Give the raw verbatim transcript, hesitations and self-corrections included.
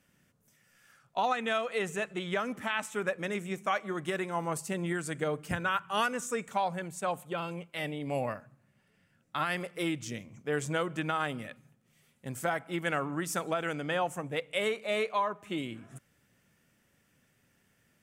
All I know is that the young pastor that many of you thought you were getting almost ten years ago cannot honestly call himself young anymore. I'm aging. There's no denying it. In fact, even a recent letter in the mail from the A A R P